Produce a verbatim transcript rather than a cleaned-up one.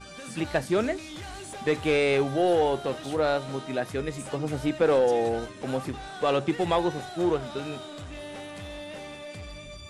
explicaciones de que hubo torturas, mutilaciones y cosas así, pero como si a lo tipo magos oscuros, entonces